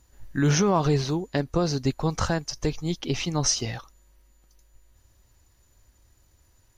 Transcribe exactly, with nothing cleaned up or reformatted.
Le jeu en réseau impose des contraintes techniques et financières.